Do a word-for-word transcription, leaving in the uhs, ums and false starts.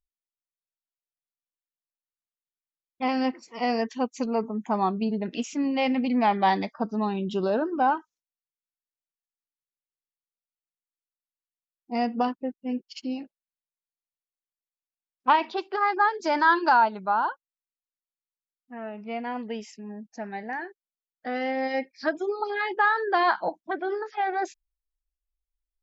Evet, evet hatırladım, tamam bildim. İsimlerini bilmiyorum ben de kadın oyuncuların da. Evet, bahsettiğim kişi. Erkeklerden Cenan galiba. Evet, Cenan da ismi muhtemelen. Ee, kadınlardan da o kadının arasında